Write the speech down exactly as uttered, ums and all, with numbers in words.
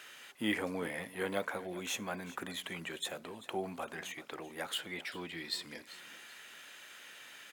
이 경우에 연약하고 의심하는 그리스도인조차도 도움받을 수 있도록 약속이 주어져 있으며